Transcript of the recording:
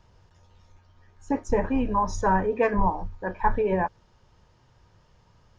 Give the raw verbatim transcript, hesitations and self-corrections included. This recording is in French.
Cette série lança également la carrière.